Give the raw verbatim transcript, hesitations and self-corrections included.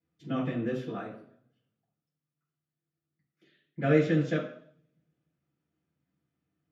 It's not in this life. Galatians chapter